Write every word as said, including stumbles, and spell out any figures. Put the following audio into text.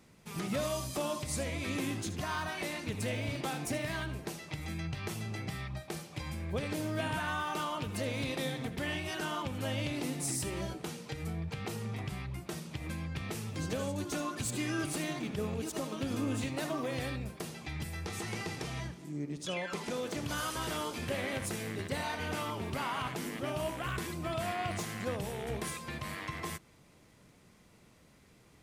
The old folks say you gotta end your day by ten. When you're out on a date and you're bringing on late, it's sin. There's no joke excuse and you know it's gonna lose, you never win. And it's all because your mama don't dance and your daddy don't rock and roll, rock and roll, she goes.